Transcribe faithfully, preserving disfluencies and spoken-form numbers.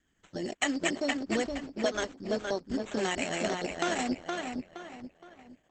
Like, and with with with with with somebody like, fine, fine, fine.